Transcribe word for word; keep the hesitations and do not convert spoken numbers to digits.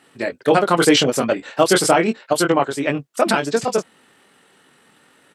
Go have a conversation with somebody. Helps our society, helps our democracy, and sometimes it just helps us